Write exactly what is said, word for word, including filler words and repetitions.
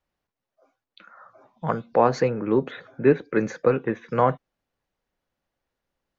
On pausing loops, this principle is not